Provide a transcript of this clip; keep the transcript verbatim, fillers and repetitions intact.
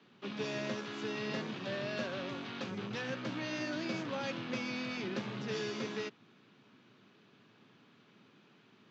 That's in hell. You never really liked me until you did.